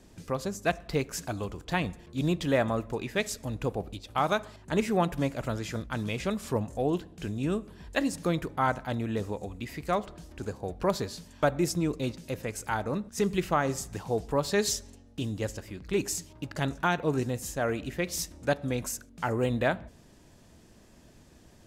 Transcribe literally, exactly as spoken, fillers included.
a process that takes a lot of time. You need to layer multiple effects on top of each other, and if you want to make a transition animation from old to new, that is going to add a new level of difficulty to the whole process. But this new Edge F X add-on simplifies the whole process in just a few clicks. It can add all the necessary effects that makes a render